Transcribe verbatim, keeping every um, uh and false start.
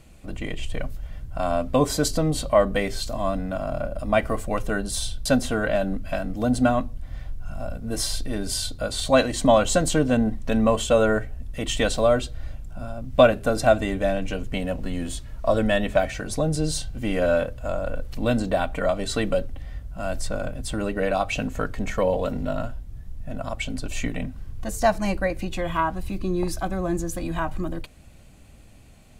the G H two. Uh, both systems are based on uh, a Micro Four Thirds sensor and, and lens mount. Uh, this is a slightly smaller sensor than, than most other H D S L Rs, uh, but it does have the advantage of being able to use other manufacturers' lenses via uh, lens adapter, obviously, but uh, it's, a, it's a really great option for control and, uh, and options of shooting. That's definitely a great feature to have if you can use other lenses that you have from other